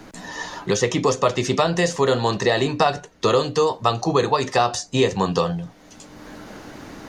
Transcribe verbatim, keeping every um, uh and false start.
Los equipos participantes fueron Montreal Impact, Toronto, Vancouver Whitecaps y Edmonton.